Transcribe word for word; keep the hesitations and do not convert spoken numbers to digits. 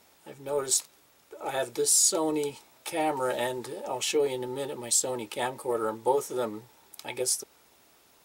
I've noticed I have this Sony camera, and I'll show you in a minute my Sony camcorder, and both of them, I guess the